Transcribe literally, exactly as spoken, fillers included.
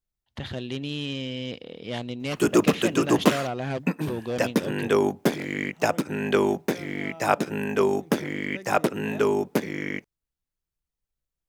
تخلّيني يعني إن هي تبقى كافية إن أنا أشتغل عليها programming أو كده.